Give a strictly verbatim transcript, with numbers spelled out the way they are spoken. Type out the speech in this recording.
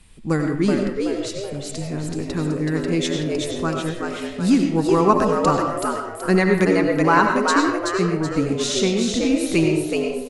Learn to read, she forced his hand in a tone of irritation and displeasure. You will grow up a dunce, and everybody will laugh at you, and you will be ashamed to be seen.